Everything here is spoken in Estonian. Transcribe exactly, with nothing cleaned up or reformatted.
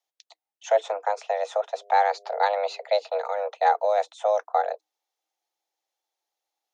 Schulz on kantsleri suhtes pärast valimisi kriitiline olnud ja uuest suurkoalitsioonist